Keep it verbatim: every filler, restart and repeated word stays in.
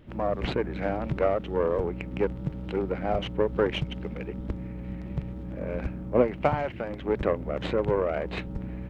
Model city town, God's world, we can get through the House Appropriations Committee. Uh, well, there's five things we're talking about: civil rights,